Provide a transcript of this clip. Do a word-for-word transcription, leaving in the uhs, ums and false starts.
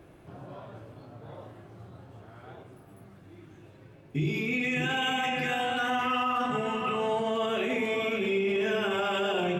إياك نعبد وإياك